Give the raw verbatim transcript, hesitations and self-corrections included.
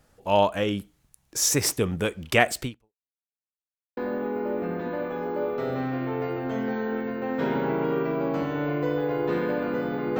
are a system that gets people.